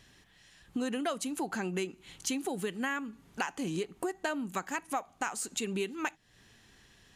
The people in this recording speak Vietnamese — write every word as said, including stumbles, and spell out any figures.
Người đứng đầu chính phủ khẳng định, chính phủ Việt Nam đã thể hiện quyết tâm và khát vọng tạo sự chuyển biến mạnh